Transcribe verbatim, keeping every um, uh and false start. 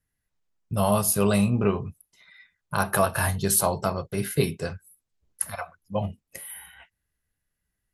Nossa, eu lembro. Aquela carne de sol tava perfeita. Era muito bom.